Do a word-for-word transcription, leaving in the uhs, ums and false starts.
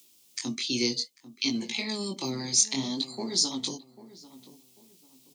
competed in the parallel bars and horizontal